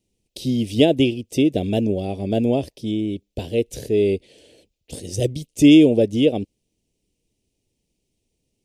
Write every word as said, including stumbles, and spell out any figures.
qui vient d'hériter d'un manoir, un manoir qui paraît très, très habité, on va dire.